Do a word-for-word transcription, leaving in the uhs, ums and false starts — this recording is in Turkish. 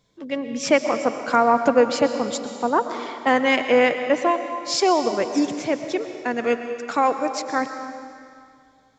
Bugün bir şey konuştuk, kahvaltıda böyle bir şey konuştuk falan. Yani e, mesela şey oldu böyle ilk tepkim hani böyle kavga çıkart